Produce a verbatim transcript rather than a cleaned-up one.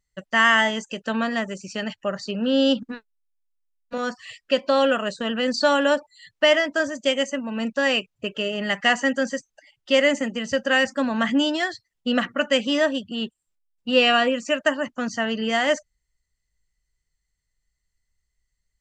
libertades, que toman las decisiones por sí mismos, que todo lo resuelven solos, pero entonces llega ese momento de, de que en la casa entonces quieren sentirse otra vez como más niños y más protegidos y, y, y evadir ciertas responsabilidades